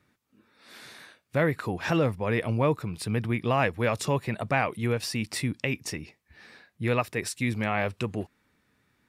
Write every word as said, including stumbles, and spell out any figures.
Very cool. Hello, everybody, and welcome to Midweek Live. We are talking about U F C two eighty. You'll have to excuse me, I have double